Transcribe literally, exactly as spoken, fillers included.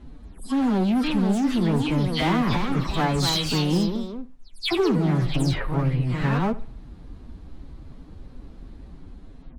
Well, you can easily get that, replied she. I have nothing to worry about.